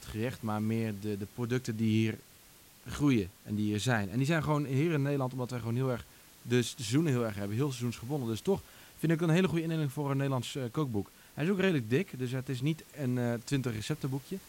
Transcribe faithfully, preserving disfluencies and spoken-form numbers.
terecht, maar meer de, de producten die hier groeien en die hier zijn. En die zijn gewoon hier in Nederland, omdat wij gewoon heel erg de seizoenen heel erg hebben, heel seizoensgebonden. Dus toch vind ik een hele goede indeling voor een Nederlands uh, kookboek. Hij is ook redelijk dik, dus het is niet een uh, twintig receptenboekje.